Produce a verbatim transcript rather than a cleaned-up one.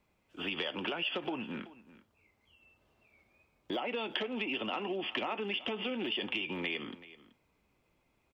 Sie werden gleich verbunden. Leider können wir Ihren Anruf gerade nicht persönlich entgegennehmen.